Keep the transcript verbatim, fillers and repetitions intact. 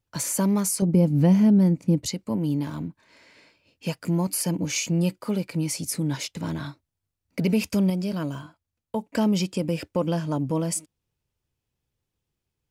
A sama sobě vehementně připomínám, jak moc jsem už několik měsíců naštvaná. Kdybych to nedělala, okamžitě bych podlehla bolesti